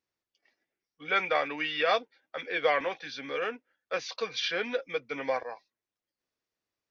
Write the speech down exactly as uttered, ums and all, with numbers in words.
Llan daɣen wiyaḍ am Evernote i izemren ad sqedcen medden merra.